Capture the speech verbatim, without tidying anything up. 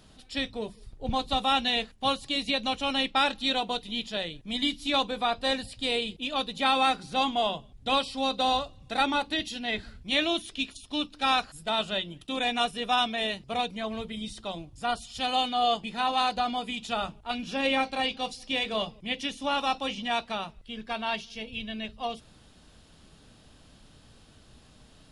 umocowanych w Polskiej Zjednoczonej Partii Robotniczej, Milicji Obywatelskiej i oddziałach Z O M O doszło do dramatycznych, nieludzkich w skutkach zdarzeń, które nazywamy zbrodnią lubińską. Zastrzelono Michała Adamowicza, Andrzeja Trajkowskiego, Mieczysława Poźniaka, kilkanaście innych osób.